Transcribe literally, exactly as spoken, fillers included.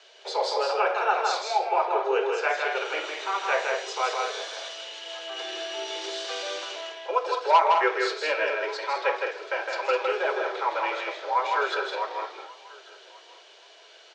So, so I'm going to cut out a small block of wood that's actually going to make the contact inside my fence. I want this block to be able to spin as it makes contact with the fence. I'm going to do that with a combination of washers and block.